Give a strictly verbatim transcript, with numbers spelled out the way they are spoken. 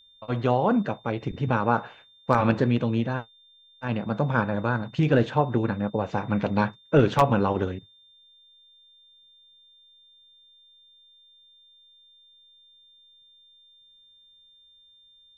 เราย้อนกลับไปถึงที่มาว่ากว่ามันจะมีตรงนี้ได้ได้เนี่ยมันต้องผ่านอะไรบ้างพี่ก็เลยชอบดูหนังแนวประวัติศาสตร์เหมือนกันนะเออชอบเหมือนเราเลย